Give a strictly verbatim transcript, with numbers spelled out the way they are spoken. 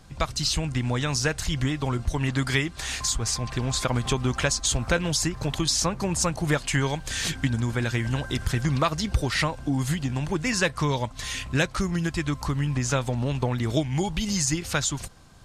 Partition des moyens attribués dans le premier degré. soixante et onze fermetures de classes sont annoncées contre cinquante-cinq ouvertures. Une nouvelle réunion est prévue mardi prochain au vu des nombreux désaccords. La communauté de communes des Avants-Monts dans l'Hérault mobilisée face aux